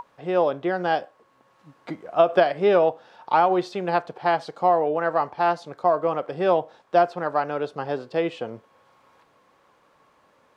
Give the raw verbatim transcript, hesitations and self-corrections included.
hill, and during that, up that hill, I always seem to have to pass a car. Well, whenever I'm passing a car going up the hill, that's whenever I notice my hesitation.